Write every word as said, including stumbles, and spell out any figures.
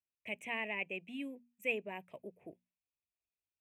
ka tara da biyu zai baka uku.